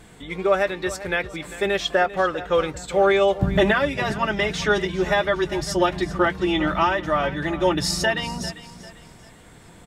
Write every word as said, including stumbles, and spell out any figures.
You can go ahead and disconnect. We finished that part of the coding tutorial. And now you guys want to make sure that you have everything selected correctly in your iDrive. You're going to go into Settings,